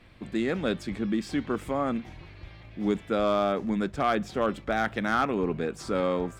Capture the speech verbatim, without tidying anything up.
with the inlets, it could be super fun with uh, when the tide starts backing out a little bit. So